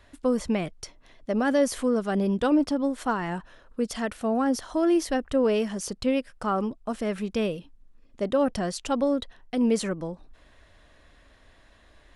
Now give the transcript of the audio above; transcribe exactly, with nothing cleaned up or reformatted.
Both met. The mother's full of an indomitable fire, which had for once wholly swept away her satiric calm of every day. The daughter's troubled and miserable.